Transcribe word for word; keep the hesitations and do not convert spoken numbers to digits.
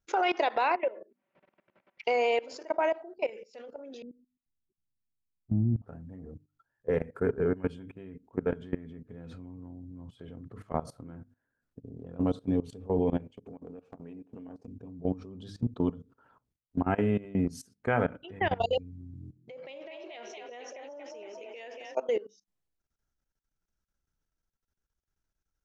Falar em trabalho, é, você trabalha com o quê? Você nunca me disse. Hum, tá, entendeu. É, cu- eu imagino que cuidar de, de criança não, não, não seja muito fácil, né? E ainda mais que nem você falou, né? Tipo, uma da família e tudo mais, tem que ter um bom jogo de cintura. Mas, cara, é, Então, depende da criança. Tem criança que é bonzinha, tem criança que é só Deus.